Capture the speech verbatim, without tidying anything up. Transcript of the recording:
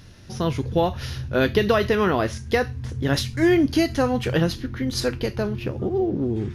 je crois. Euh, quête de ravitaillement, il en reste quatre. Il reste une quête aventure. Il reste plus qu'une seule quête aventure. Oh.